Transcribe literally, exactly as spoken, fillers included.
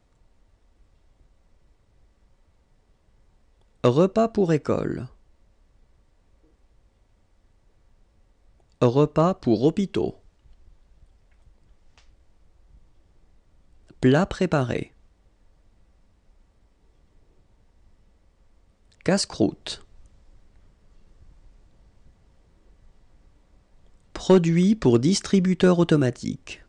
Repas pour école. Repas pour hôpitaux. Plat préparé. Casse-croûte. Produit pour distributeur automatique.